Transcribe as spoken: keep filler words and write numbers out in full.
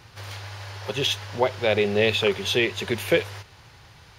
I just whack that in there so you can see it's a good fit.